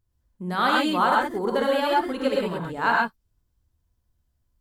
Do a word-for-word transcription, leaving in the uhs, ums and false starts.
நாயை வாரத்துக்கு ஒரு தடவையாவது குளிக்க வைக்க மாட்டியா?